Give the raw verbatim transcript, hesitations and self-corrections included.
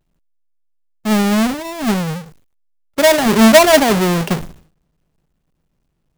음. 그러면 이번에도 뭐 이렇게